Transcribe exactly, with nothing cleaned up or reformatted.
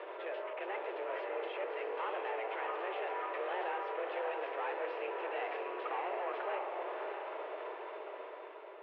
Connected to a smooth shifting automatic transmission. Let us put you in the driver's seat today. Call or click